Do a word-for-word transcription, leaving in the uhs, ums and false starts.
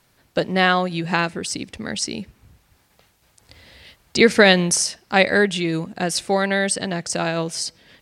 but now you have received mercy. Dear friends, I urge you, as foreigners and exiles,